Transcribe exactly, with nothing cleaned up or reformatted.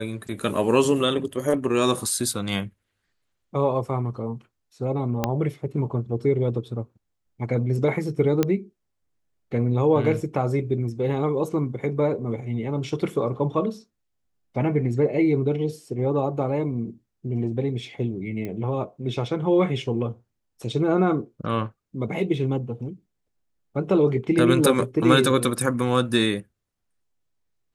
يمكن كان ابرزهم لان كنت بحب الرياضه خصيصا يعني. اه اه فاهمك اه. بس انا ما عمري في حياتي ما كنت بطير رياضه بصراحه. انا كان بالنسبه لي حصه الرياضه دي كان اللي هو امم. جلسه تعذيب بالنسبه لي. انا اصلا بحب ما بح- يعني انا مش شاطر في الارقام خالص. فانا بالنسبه لي اي مدرس رياضه عدى عليا م- بالنسبه لي مش حلو، يعني اللي هو مش عشان هو وحش والله، بس عشان انا اه. ما بحبش الماده، فاهم؟ فانت لو جبت لي طب مين، انت لو م... جبت امال انت لي كنت بتحب مواد ايه؟